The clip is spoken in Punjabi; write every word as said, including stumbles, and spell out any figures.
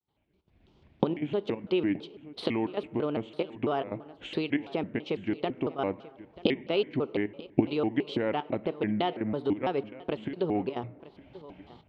उन्नीस सौ चौंती ਵਿੱਚ ਸਲੋਟਸ ਬਰੋਨਸਟੇਕ ਦੁਆਰਾ ਸਵੀਡਨ ਚੈਂਪੀਅਨਸ਼ਿਪ ਜਿੱਤਣ ਤੋਂ ਬਾਅਦ ਇਹ ਕਈ ਛੋਟੇ ਉਦਯੋਗਿਕ ਸ਼ਹਿਰਾਂ ਅਤੇ ਪਿੰਡਾਂ ਦੇ ਮਜ਼ਦੂਰਾਂ ਵਿੱਚ ਪ੍ਰਸਿੱਧ ਹੋ ਗਿਆ।